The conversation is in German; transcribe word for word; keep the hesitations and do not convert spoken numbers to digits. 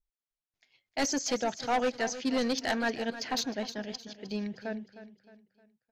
Es ist jedoch traurig, dass viele nicht einmal ihre Taschenrechner richtig bedienen können.